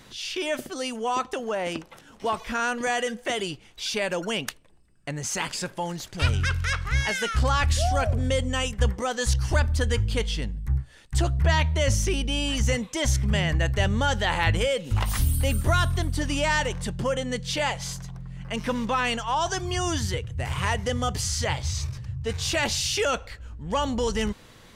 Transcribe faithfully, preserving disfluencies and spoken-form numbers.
cheerfully walked away while Conrad and Fetty shared a wink and the saxophones played. As the clock struck midnight, the brothers crept to the kitchen, took back their C Ds and Discman that their mother had hidden. They brought them to the attic to put in the chest and combine all the music that had them obsessed. The chest shook, rumbled, and